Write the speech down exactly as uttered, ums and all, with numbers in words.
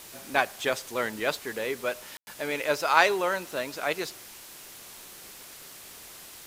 not just learned yesterday, but I mean, as I learn things, I just